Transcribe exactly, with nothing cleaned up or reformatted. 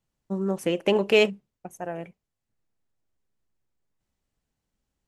No, no sé, tengo que pasar a ver.